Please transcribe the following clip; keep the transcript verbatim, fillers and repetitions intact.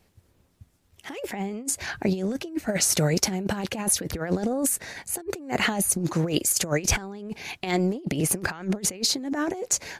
Hi, friends. Are you looking for a storytime podcast with your littles? Something that has some great storytelling and maybe some conversation about it?